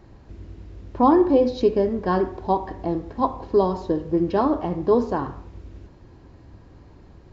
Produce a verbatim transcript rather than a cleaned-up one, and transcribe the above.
prawn paste chicken Garlic Pork and Pork Floss with brinjal and dosa